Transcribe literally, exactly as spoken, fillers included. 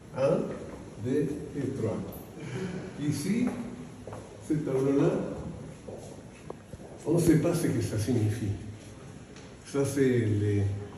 un, deux et trois. Ici, cet tableau-là, on ne sait pas ce que ça signifie. Ça, c'est les...